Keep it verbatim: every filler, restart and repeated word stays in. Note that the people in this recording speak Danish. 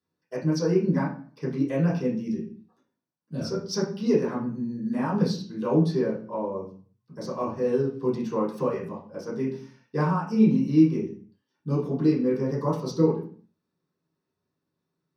at man så ikke engang kan blive anerkendt i det. Ja. Så, så giver det ham nærmest lov til at, altså at hade på Detroit forever. Altså det, jeg har egentlig ikke noget problem med det, for jeg kan godt forstå det.